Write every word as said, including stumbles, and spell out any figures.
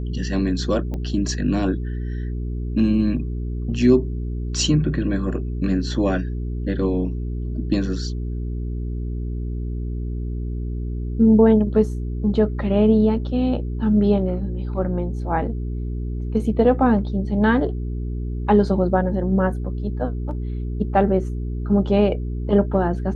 ya sea mensual o quincenal. Mm, yo siento que es mejor mensual, pero ¿qué piensas? Bueno, pues yo creería que también es mejor mensual. Que si te lo pagan quincenal, a los ojos van a ser más poquito y tal vez como que te lo puedas gastar